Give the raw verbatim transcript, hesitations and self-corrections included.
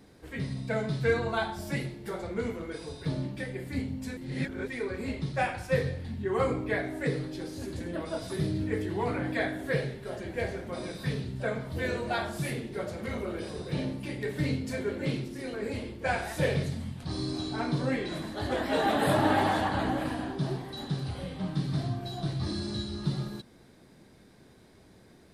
Feet don't fill that seat, gotta move a little bit. Get your feet to feel the heat, that's it. You won't get fit just sitting on the seat. If you wanna get fit, gotta get up on your feet. Don't fill that seat, gotta move a little bit. Get your feet to the beat, feel the heat, that's it. And breathe.